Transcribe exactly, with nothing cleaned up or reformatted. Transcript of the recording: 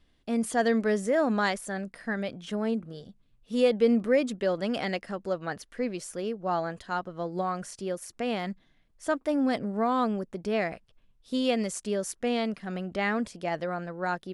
In southern Brazil, my son Kermit joined me. He had been bridge building, and a couple of months previously, while on top of a long steel span, something went wrong with the derrick. He and the steel span coming down together on the rocky